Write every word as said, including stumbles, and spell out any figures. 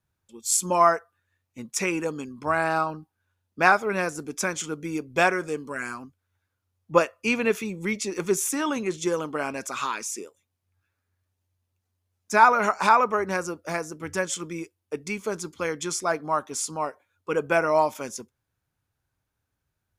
with Smart and Tatum and Brown. Mathurin has the potential to be better than Brown. But even if he reaches, if his ceiling is Jaylen Brown, that's a high ceiling. Tyler Halliburton has a has the potential to be a defensive player just like Marcus Smart, but a better offensive.